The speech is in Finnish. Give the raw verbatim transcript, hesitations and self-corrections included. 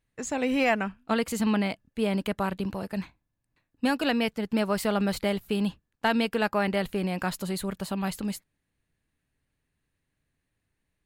Se oli hieno. Oliko se semmoinen pieni gepardin poikainen? Mie on kyllä miettinyt, että mie voisi olla myös delfiini. Tai mie kyllä koen delfiinien kanssa tosi suurta samaistumista.